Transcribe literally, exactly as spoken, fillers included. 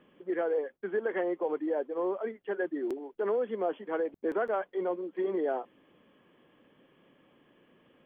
ပြထားတဲ့စစ်စစ်လက်ခံရေးကော်မတီကကျွန်တော်တို့အဲ့ဒီအချက်လက်တွေကိုကျွန်တော်တို့ရှိမှရှိထားတဲ့ဒေသကအိမ်တော်သူစည်းနေရ